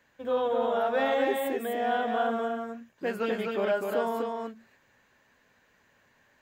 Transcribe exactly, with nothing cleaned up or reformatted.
A ver si me aman, les doy mi corazón.